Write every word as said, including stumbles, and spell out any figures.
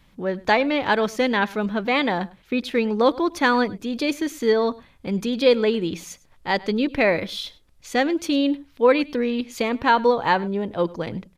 with Daime Arocena from Havana featuring local talent D J Cecile and D J Ladies at the New Parish, seventeen forty-three San Pablo Avenue in Oakland.